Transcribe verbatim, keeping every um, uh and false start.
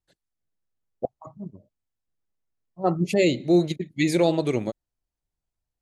Ha, bu şey, bu gidip vezir olma durumu.